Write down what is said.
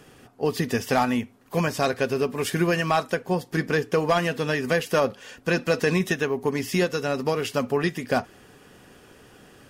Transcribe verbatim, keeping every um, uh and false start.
Од сите страни. Комесарката за проширување Марта Кост при представувањето на извештајот пред пратениците во Комисијата за надворешна политика